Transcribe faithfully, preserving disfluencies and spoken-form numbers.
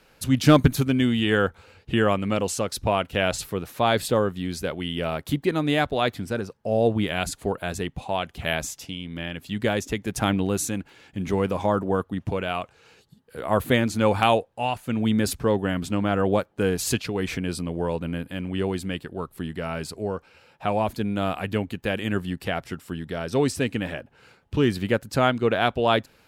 As we jump into the new year here on the Metal Sucks podcast for the five-star reviews that we uh, keep getting on the Apple iTunes, that is all we ask for as a podcast team, man. If you guys take the time to listen, enjoy the hard work we put out, our fans know how often we miss programs no matter what the situation is in the world, and and we always make it work for you guys, or how often uh, I don't get that interview captured for you guys. Always thinking ahead. Please, if you got the time, go to Apple iTunes,